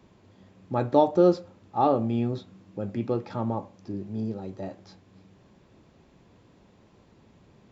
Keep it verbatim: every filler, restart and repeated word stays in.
my daughters are amused when people come up to me like that